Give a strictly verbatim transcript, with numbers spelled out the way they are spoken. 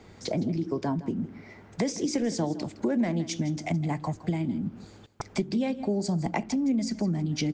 and illegal dumping. This is a result of poor management and lack of planning. The D A calls on the acting municipal manager